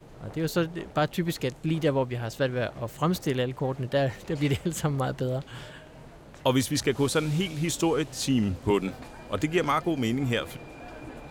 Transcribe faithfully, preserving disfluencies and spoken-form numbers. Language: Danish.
Og det er jo så bare typisk, at lige der, hvor vi har svært ved at fremstille alle kortene, der, der bliver det alle sammen meget bedre. Og hvis vi skal gå sådan en helt historieteam på den, og det giver meget god mening her,